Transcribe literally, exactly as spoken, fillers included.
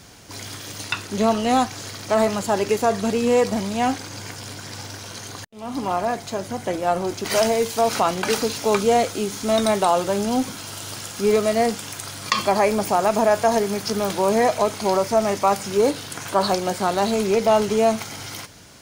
जो हमने कढ़ाई मसाले के साथ भरी है। धनिया हमारा अच्छा सा तैयार हो चुका है। इस वक्त पानी भी खुश्क हो गया है। इसमें मैं डाल रही हूँ ये जो मैंने कढ़ाई मसाला भरा था हरी मिर्च में वो है, और थोड़ा सा मेरे पास ये कढ़ाई मसाला है, ये डाल दिया।